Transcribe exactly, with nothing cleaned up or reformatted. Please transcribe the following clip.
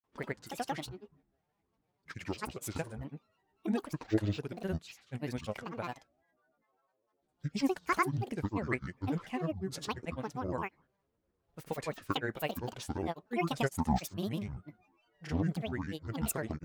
Before